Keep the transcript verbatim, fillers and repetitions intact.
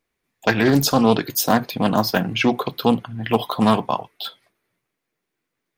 Bei Löwenzahn wurde gezeigt, wie man aus einem Schuhkarton eine Lochkammer baut.